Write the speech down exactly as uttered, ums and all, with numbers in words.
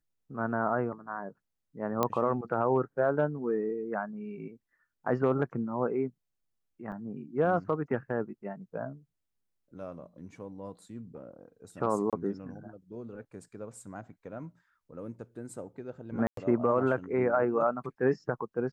ما انا ايوه، ما انا عارف. يعني هو قرار ماشي. متهور فعلا، ويعني عايز اقول لك ان هو ايه، يعني يا مم. صابت يا خابت، يعني فاهم. لا لا، ان شاء الله هتصيب. آه، ان اسمع شاء بس الله الكلمتين باذن اللي هم الله. لك دول، ركز كده بس معايا في الكلام. ولو انت بتنسى او كده خلي معاك ورقه ماشي، وقلم بقول لك عشان ايه، ايوه، انا ايدك. كنت لسه كنت